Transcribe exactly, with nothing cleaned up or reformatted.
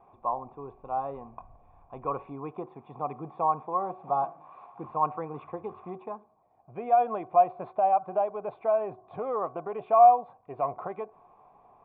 He's bowling to us today, and they got a few wickets, which is not a good sign for us, but good sign for English cricket's future. The only place to stay up to date with Australia's tour of the British Isles is on Cricket